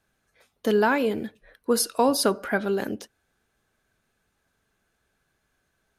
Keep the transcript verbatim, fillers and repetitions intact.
The lion was also prevalent.